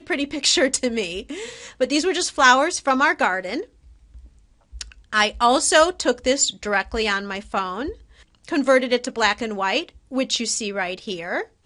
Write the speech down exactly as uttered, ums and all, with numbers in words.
pretty picture to me. But these were just flowers from our garden. I also took this directly on my phone, converted it to black and white, which you see right here.